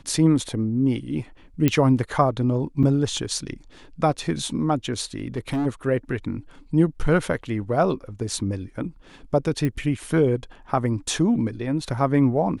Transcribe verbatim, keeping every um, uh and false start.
It seems to me, rejoined the Cardinal maliciously, that His Majesty, the King of Great Britain, knew perfectly well of this million, but that he preferred having two millions to having one.